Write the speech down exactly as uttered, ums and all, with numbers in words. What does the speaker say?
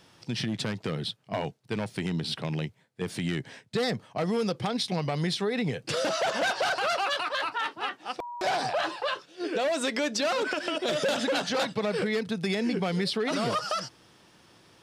Then should he take those? Oh, they're not for him, Missus Connolly. They're for you. Damn, I ruined the punchline by misreading it. That was a good joke. That was a good joke, but I preempted the ending by misreading no. it.